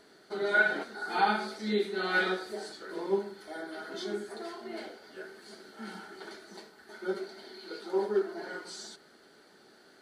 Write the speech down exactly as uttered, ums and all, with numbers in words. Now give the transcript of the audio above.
That, that's over.